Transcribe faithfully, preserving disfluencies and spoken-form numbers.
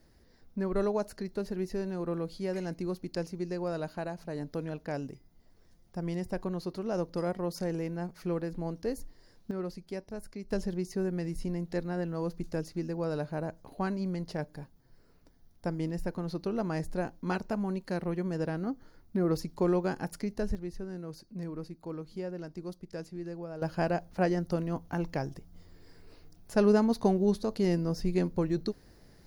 Neurólogo adscrito al Servicio de Neurología del antiguo Hospital Civil de Guadalajara, Fray Antonio Alcalde. También está con nosotros la doctora Rosa Elena Flores Montes, neuropsiquiatra adscrita al Servicio de Medicina Interna del nuevo Hospital Civil de Guadalajara, Juan I. Menchaca. También está con nosotros la maestra Marta Mónica Arroyo Medrano, neuropsicóloga adscrita al Servicio de Neuropsicología del antiguo Hospital Civil de Guadalajara, Fray Antonio Alcalde. Saludamos con gusto a quienes nos siguen por YouTube.